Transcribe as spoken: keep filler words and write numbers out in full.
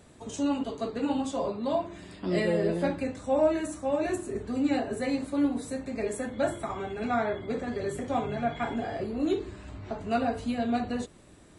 خشونه متقدمه ما شاء الله. آه فكت خالص خالص، الدنيا زي الفل. وفي ست جلسات بس عملنا لها على ركبتها جلسات، وعملنا لها حقن عيوني، حطينا لها فيها ماده